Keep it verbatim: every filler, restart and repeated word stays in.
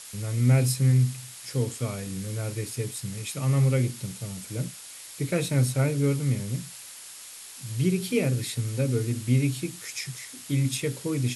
Yani Mersin'in çoğu sahilinde, neredeyse hepsinde. İşte Anamur'a gittim falan filan. Birkaç tane sahil gördüm yani. Bir iki yer dışında böyle bir iki küçük ilçe, koy dışında